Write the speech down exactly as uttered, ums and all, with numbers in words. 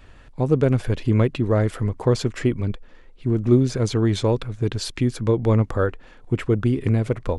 All the benefit he might derive from a course of treatment he would lose as a result of the disputes about Bonaparte, which would be inevitable.